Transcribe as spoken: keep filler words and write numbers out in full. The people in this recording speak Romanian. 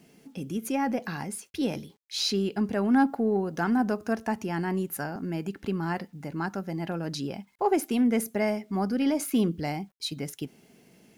Ediția de azi, pielii. Și împreună cu doamna doctor Tatiana Niță, medic primar dermatovenerologie, povestim despre modurile simple și deschid